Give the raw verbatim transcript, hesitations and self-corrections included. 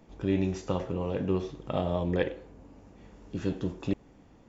cleaning stuff and all like those um like if you have to clean